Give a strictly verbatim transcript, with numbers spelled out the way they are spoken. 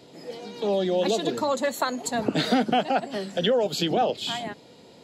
Oh, you're I lovely. should have called her Phantom. And you're obviously Welsh. I am.